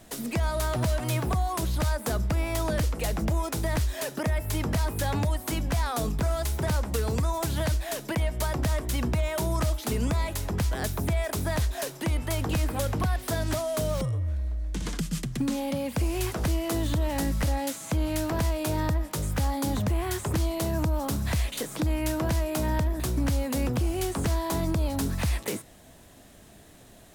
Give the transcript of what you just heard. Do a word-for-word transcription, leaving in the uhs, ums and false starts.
Головой в него ушла, забыла, как будто про себя, саму себя. Он просто был нужен, преподать тебе урок шлиной от сердца. Ты таких вот пацанов. Не реви, ты же красивая, станешь без него счастливая. Не беги за ним, ты